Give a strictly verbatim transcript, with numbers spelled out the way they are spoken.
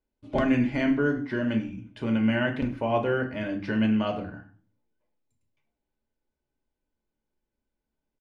Born in Hamburg, Germany, to an American father and a German mother.